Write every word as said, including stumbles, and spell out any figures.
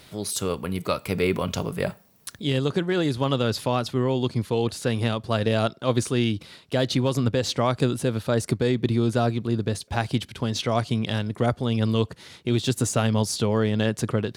balls to it when you've got Khabib on top of you. Yeah, look, it really is one of those fights we're all looking forward to seeing how it played out. Obviously, Gaethje wasn't the best striker that's ever faced Khabib, but he was arguably the best package between striking and grappling. And look, it was just the same old story, and it's a credit